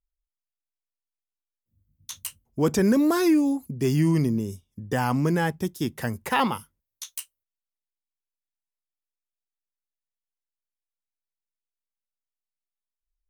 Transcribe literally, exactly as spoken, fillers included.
Watannin Mayu da Yuni ne damuna take kankama.